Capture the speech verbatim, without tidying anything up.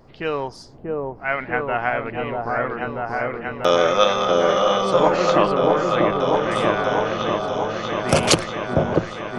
Kills. Kills. I haven't had that high of a game forever. Uh, so